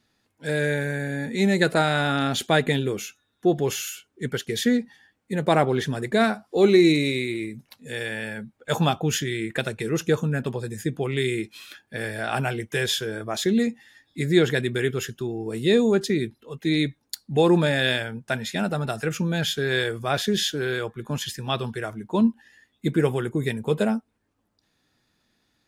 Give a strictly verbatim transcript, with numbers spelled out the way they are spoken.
ε, είναι για τα spike and loss, που όπως είπες και εσύ είναι πάρα πολύ σημαντικά. Όλοι ε, έχουμε ακούσει κατά καιρούς και έχουν τοποθετηθεί πολλοί ε, αναλυτές, ε, Βασίλη, ιδίως για την περίπτωση του Αιγαίου, έτσι, ότι μπορούμε τα νησιά να τα μετατρέψουμε σε βάσεις ε, οπλικών συστημάτων πυραυλικών ή πυροβολικού γενικότερα,